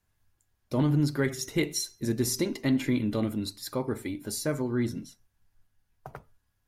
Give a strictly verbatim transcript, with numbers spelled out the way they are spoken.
Donovan's Greatest Hits is a distinct entry in Donovan's discography for several reasons.